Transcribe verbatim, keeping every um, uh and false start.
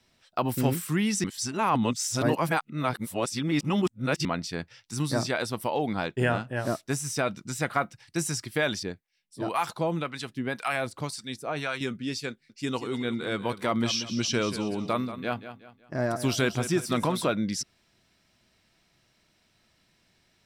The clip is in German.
Aber for mhm. free sind Islam und es ist noch Nacken vor, nur mussten das manche. Das muss man ja. sich ja erstmal vor Augen halten. Ja, ne? ja. Das ist ja, das ist ja gerade, das ist das Gefährliche. So, ja. ach komm, da bin ich auf dem Event, ah ja, das kostet nichts, ah ja, hier ein Bierchen, hier noch hier irgendein äh, Wodka-Mische und so und dann, dann ja, ja, ja, ja, so schnell ja, passiert es und dann kommst du halt in dieses